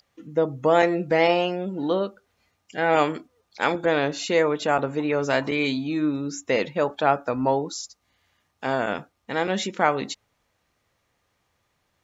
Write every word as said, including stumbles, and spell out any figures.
the bun bang look. Um, I'm gonna share with y'all the videos I did use that helped out the most. Uh, and I know she probably